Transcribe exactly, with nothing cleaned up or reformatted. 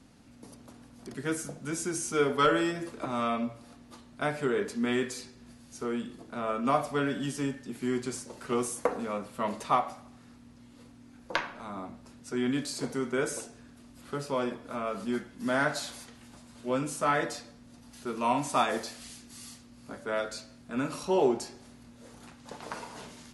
Because this is uh, very um, accurate made, so uh, not very easy if you just close, you know, from top. Uh, so you need to do this. First of all, uh, you match one side, the long side, like that, and then hold